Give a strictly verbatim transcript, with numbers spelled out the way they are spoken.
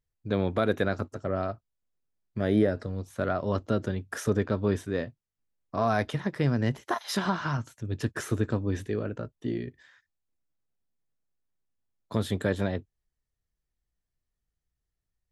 でもバレてなかったから、まあいいやと思ってたら、終わった後にクソデカボイスで、おい、アキラくん今寝てたでしょーつってめっちゃクソデカボイスで言われたっていう、懇親会じゃない